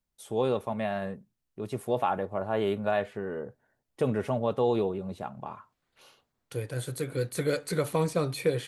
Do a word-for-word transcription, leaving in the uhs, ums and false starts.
所有方面，尤其佛法这块儿，它也应该是政治生活都有影响吧？对，但是这个这个这个方向确实